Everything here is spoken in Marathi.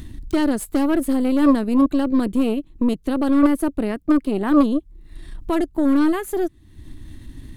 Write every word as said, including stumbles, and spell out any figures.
त्या रस्त्यावर झालेल्या नवीन क्लबमध्ये मित्र बनवण्याचा प्रयत्न केला मी, पण कोणालाच